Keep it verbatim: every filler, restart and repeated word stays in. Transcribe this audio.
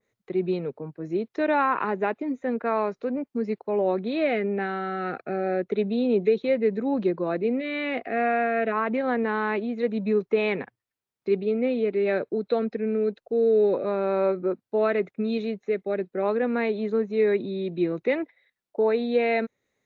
tribinu kompozitora, a zatim sam kao student muzikologije na uh, tribini dve hiljade druge. godine uh, radila na izradi biltena tribine, jer je u tom trenutku uh, pored knjižice, pored programa izlazio i bilten koji je